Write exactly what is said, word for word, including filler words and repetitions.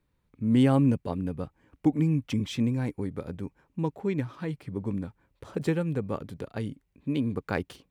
ꯃꯤꯌꯥꯝꯅ ꯄꯥꯝꯅꯕ ꯄꯨꯛꯅꯤꯡ ꯆꯤꯡꯁꯤꯟꯅꯤꯡꯉꯥꯏ ꯑꯣꯏꯕ ꯑꯗꯨ ꯃꯈꯣꯏꯅ ꯍꯥꯏꯈꯤꯕꯒꯨꯝꯅ ꯐꯖꯔꯝꯗꯕ ꯑꯗꯨꯗ ꯑꯩ ꯅꯤꯡꯕ ꯀꯥꯏꯈꯤ꯫